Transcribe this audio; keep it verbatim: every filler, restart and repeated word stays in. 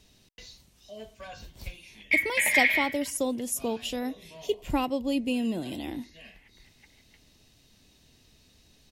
If my stepfather sold this sculpture, he'd probably be a millionaire.